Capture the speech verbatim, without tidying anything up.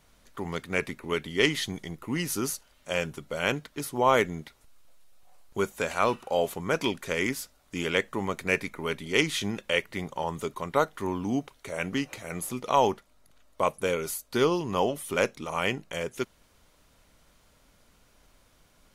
Electromagnetic radiation increases and the band is widened. With the help of a metal case, the electromagnetic radiation acting on the conductor loop can be cancelled out, but there is still no flat line at the